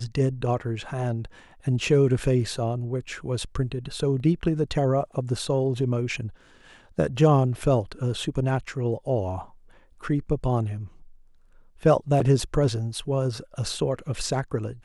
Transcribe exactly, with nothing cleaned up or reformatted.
dead daughter's hand, and showed a face on which was printed so deeply the terror of the soul's emotion that John felt a supernatural awe creep upon him, felt that his presence was a sort of sacrilege,